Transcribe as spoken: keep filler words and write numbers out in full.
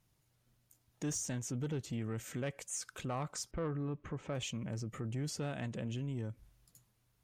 This sensibility reflects Clarke's parallel profession as a producer and engineer.